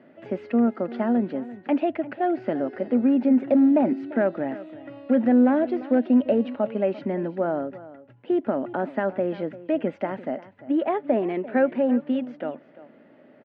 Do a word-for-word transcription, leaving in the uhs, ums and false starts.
historical challenges, and take a closer look at the region's immense progress. With the largest working age population in the world, people are South Asia's biggest asset. The ethane and propane feedstocks